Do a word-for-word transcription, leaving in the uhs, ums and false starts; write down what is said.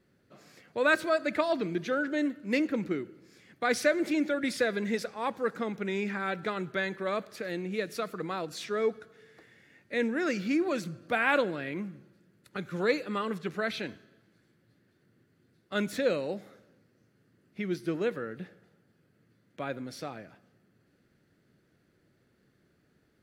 Well, that's what they called him, the German nincompoop. By seventeen thirty-seven, his opera company had gone bankrupt, and he had suffered a mild stroke. And really, he was battling a great amount of depression until he was delivered by the Messiah.